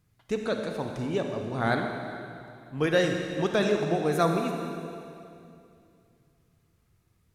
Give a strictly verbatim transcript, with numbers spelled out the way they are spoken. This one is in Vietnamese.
tiếp cận các phòng thí nghiệm ở Vũ Hán. Mới đây, một tài liệu của Bộ Ngoại giao Mỹ